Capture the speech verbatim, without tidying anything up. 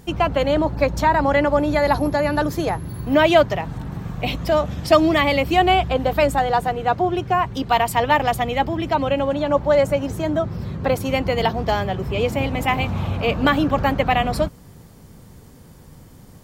Tenemos que echar a Moreno Bonilla de la Junta de Andalucía, no hay otra. Esto son unas elecciones en defensa de la sanidad pública y para salvar la sanidad pública Moreno Bonilla no puede seguir siendo presidente de la Junta de Andalucía y ese es el mensaje eh, más importante para nosotros.